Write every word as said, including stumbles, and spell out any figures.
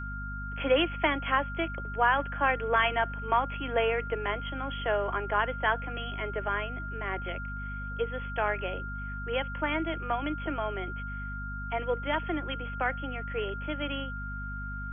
Today's fantastic wildcard lineup, multi-layered dimensional show on goddess alchemy and divine magic is a stargate. We have planned it moment to moment and will definitely be sparking your creativity,